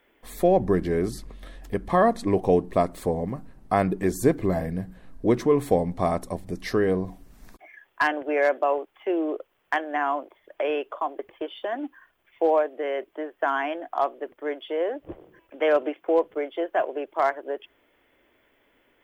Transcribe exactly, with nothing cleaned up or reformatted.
four bridges, a Parrot lookout platform, and a zip line, which will form part of the trail. And we're about to announce a competition for the design of the bridges. There will be four bridges that will be part of the